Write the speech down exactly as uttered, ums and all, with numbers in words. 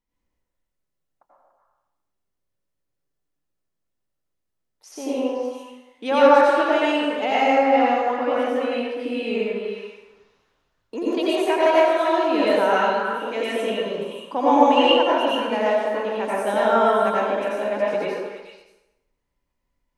Sim. E eu, eu acho que também é uma coisa meio que intrínseca à tecnologia, sabe? Porque, assim, como aumenta a possibilidade de comunicação, da comunicação das pessoas.